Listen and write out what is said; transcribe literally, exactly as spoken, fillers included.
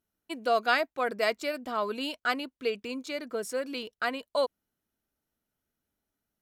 तीं दोगांय पडद्याचेर धांवलीं आनी प्लेटींचेर घसरलीं आनी ओह!